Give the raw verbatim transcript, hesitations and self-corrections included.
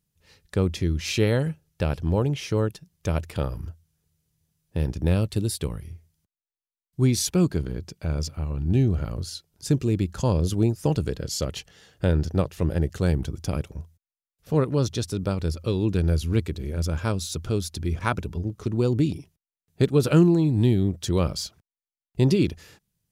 Go to share dot morning short dot com. And now to the story. We spoke of it as our new house simply because we thought of it as such, and not from any claim to the title. For it was just about as old and as rickety as a house supposed to be habitable could well be. It was only new to us. Indeed,